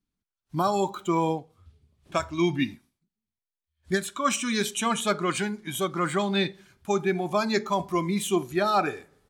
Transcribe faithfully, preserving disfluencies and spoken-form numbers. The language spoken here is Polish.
Mało kto tak lubi. Więc Kościół jest wciąż zagrożony podejmowanie kompromisów wiary